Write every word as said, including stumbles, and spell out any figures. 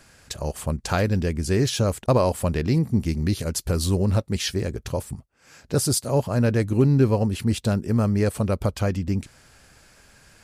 auch von Teilen der Gesellschaft, aber auch von der Linken gegen mich als Person hat mich schwer getroffen. Das ist auch einer der Gründe, warum ich mich dann immer mehr von der Partei Die Linke